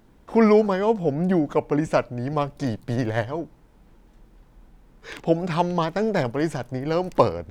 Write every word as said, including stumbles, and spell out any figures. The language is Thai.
คุณรู้ไหมว่าผมอยู่กับบริษัทนี้มากี่ปีแล้วผมทำมาตั้งแต่บริษัทนี้เริ่มเปิด